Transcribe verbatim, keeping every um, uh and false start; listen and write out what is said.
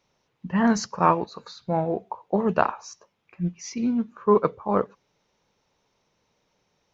Dense clouds of smoke or dust can be seen through a powerful